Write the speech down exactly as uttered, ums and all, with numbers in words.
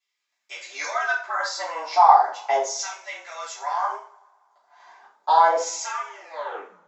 If you're the person in charge and something goes wrong, on some